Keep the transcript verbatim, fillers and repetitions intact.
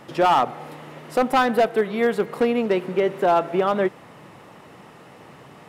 job. Sometimes after years of cleaning, they can get uh, beyond their